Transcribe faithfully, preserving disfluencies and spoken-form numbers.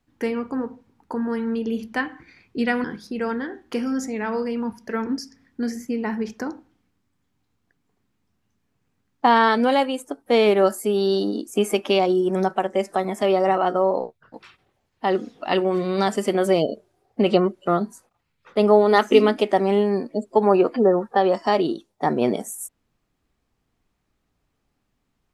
tengo como, como en mi lista ir a una Girona, que es donde se grabó Game of Thrones. No sé si la has visto. Ah, no la he visto, pero sí, sí sé que ahí en una parte de España se había grabado al- algunas escenas de, de Game of Thrones. Tengo una prima Sí, que también es como yo, que le gusta viajar y también es